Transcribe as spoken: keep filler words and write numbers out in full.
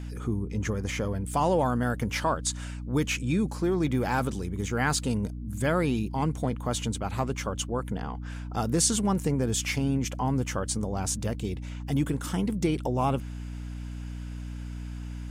who enjoy the show and follow our American charts, which you clearly do avidly because you're asking very on-point questions about how the charts work now. Uh, this is one thing that has changed on the charts in the last decade, and you can kind of date a lot of